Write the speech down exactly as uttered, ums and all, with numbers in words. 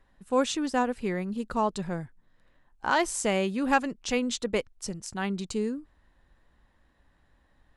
Before she was out of hearing, he called to her. "I say, you haven't changed a bit since ninety-two."